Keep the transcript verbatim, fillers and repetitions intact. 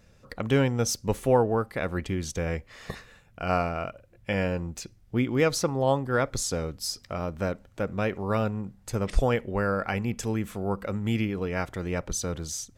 I'm doing this before work every Tuesday, uh, and we we have some longer episodes uh, that that might run to the point where I need to leave for work immediately after the episode is